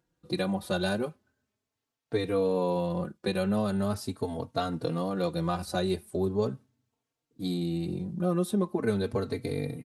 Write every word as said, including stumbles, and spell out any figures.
tiramos al aro, pero, pero no, no así como tanto, ¿no? Lo que más hay es fútbol y no, no se me ocurre un deporte que,